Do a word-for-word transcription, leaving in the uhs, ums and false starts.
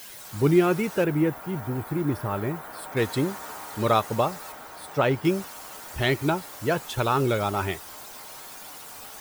बुनियादी तरबियत की दूसरी मिसालें स्ट्रेचिंग, मुराकबा, स्ट्राइकिंग, फेंकना या छलांग लगाना हैं।